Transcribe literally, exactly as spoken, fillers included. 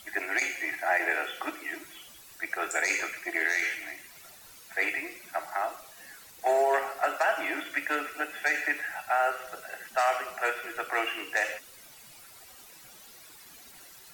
You can read this either as good news, because the rate of deterioration is fading somehow, or as bad news, because, let's face it, as a starving person is approaching death.